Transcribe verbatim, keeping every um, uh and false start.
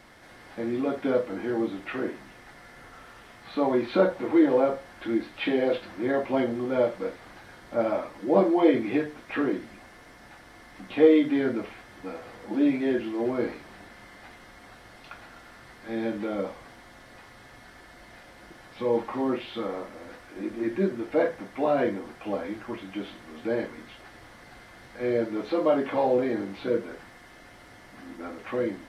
and he looked up, and here was a tree. So he sucked the wheel up to his chest, and the airplane went up, but uh, one wing hit the tree and caved in the, the leading edge of the wing. And uh, so, of course, uh, it, it didn't affect the flying of the plane. Of course, it just was damaged. And uh, somebody called in and said that, now the train